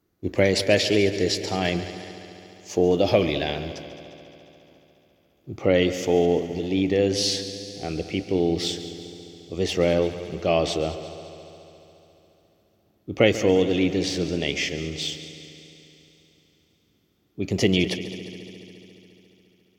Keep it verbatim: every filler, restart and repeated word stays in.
We pray especially at this time for the Holy Land. We pray for the leaders and the peoples of Israel and Gaza. We pray for the leaders of the nations. We continue to